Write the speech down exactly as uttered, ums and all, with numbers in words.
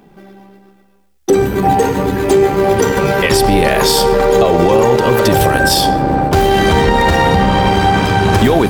S B S, a world of difference. You're with